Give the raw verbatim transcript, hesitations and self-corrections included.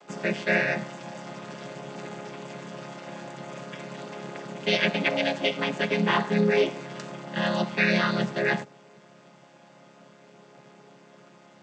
For sure. Okay, I think I'm gonna take my second bathroom break, and we'll carry on with the rest.